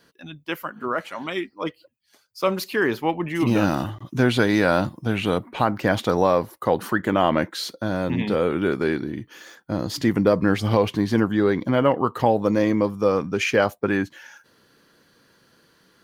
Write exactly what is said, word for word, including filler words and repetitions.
in a different direction. Maybe like, so I'm just curious, what would you have yeah, done? There's a, uh, there's a podcast I love called Freakonomics, and mm-hmm. uh, the, the, uh, Stephen Dubner's the host, and he's interviewing, and I don't recall the name of the, the chef, but he's,